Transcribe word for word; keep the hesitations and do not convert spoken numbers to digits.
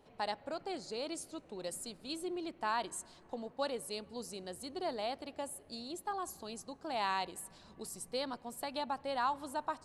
para proteger estruturas civis e militares, como, por exemplo, usinas hidrelétricas e instalações nucleares. O sistema consegue abater alvos a partir